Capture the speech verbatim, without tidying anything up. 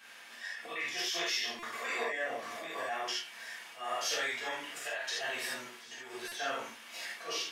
Well, you just switch it on completely in or completely out, uh, so you don't affect anything to do with the tone. Because